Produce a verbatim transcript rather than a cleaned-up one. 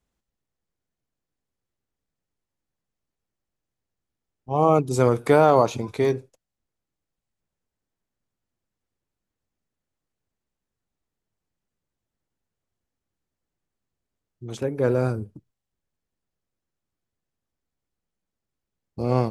اه انت زملكاوي عشان كده. بشجع الاهلي. اه